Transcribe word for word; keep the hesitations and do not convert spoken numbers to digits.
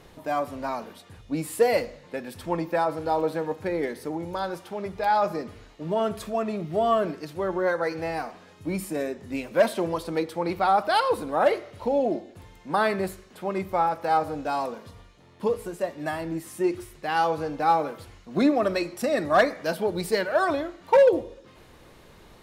thousand dollars. We said that there's twenty thousand dollars in repairs, so we minus twenty thousand. one twenty-one is where we're at right now. We said the investor wants to make twenty-five thousand, right? Cool. Minus twenty-five thousand dollars. Puts us at ninety-six thousand dollars. We want to make ten, right? That's what we said earlier. Cool.